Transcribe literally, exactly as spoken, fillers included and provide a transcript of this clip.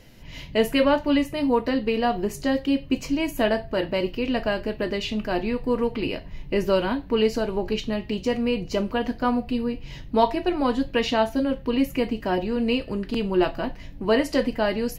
इसके बाद पुलिस ने होटल बेला विस्टा के पिछले सड़क पर बैरिकेड लगाकर प्रदर्शनकारियों को रोक लिया। इस दौरान पुलिस और वोकेशनल टीचर में जमकर धक्का मुक्की हुई। मौके पर मौजूद प्रशासन और पुलिस के अधिकारियों ने उनकी मुलाकात वरिष्ठ अधिकारियों